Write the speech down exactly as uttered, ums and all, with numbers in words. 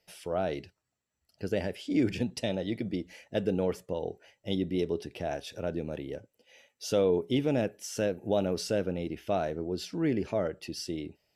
afraid, because they have huge antenna. You could be at the North Pole and you'd be able to catch Radio Maria. So even at one oh seven eighty-five, it was really hard to see